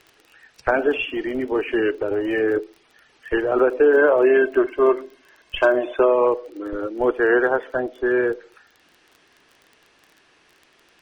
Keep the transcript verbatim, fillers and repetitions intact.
طنز شیرینی باشه برای خیلی. البته آیه دکتر شمیسا معتقد هستن که